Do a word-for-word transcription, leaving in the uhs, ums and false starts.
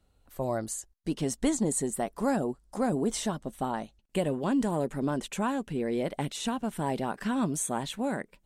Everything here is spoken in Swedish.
forms. Because businesses that grow, grow with Shopify. Get a one dollar per month trial period at shopify.com slash work.